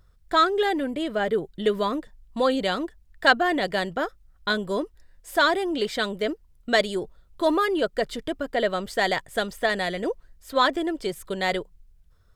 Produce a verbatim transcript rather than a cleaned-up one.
కాంగ్లా నుండి వారు లువాంగ్, మొయిరాంగ్, ఖబా నగాన్బా, అంగోమ్, సారంగ్ లీషాంగ్థెమ్ మరియు ఖుమాన్ యొక్క చుట్టుపక్కల వంశాల సంస్థానాలను స్వాధీనం చేసుకున్నారు.